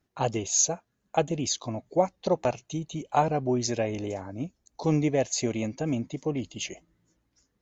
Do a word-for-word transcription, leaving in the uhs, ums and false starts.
Ad essa aderiscono quattro partiti arabo-israeliani con diversi orientamenti politici.